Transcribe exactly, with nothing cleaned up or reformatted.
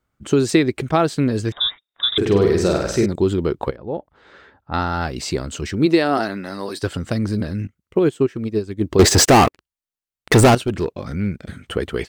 So as I say, the comparison is the joy is a saying that goes about quite a lot. Uh, you see it on social media and, and all these different things, and, and probably social media is a good place to start, because that's what in twenty twenty